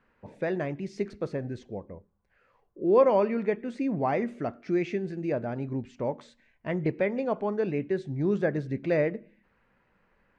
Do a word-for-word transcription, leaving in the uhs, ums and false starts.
fell ninety-six percent this quarter. Overall, you'll get to see wild fluctuations in the Adani Group stocks, and depending upon the latest news that is declared,